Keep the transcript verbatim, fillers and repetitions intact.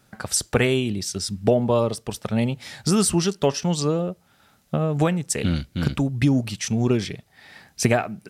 някакъв спрей или с бомба разпространени, за да служат точно за а, военни цели, mm-hmm. като биологично оръжие. Сега,